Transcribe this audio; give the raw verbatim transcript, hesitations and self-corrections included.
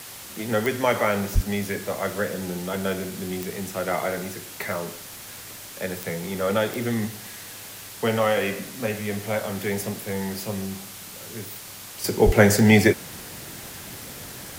You know, with my band, this is music that I've written and I know the, the music inside out. I don't need to count anything, you know. And I even when I maybe am play, I'm doing something, some or playing some music,